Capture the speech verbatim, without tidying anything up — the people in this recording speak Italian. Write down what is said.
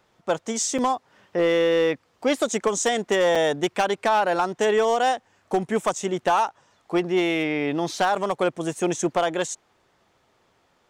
apertissimo, e questo ci consente di caricare l'anteriore con più facilità, quindi non servono quelle posizioni super aggressive.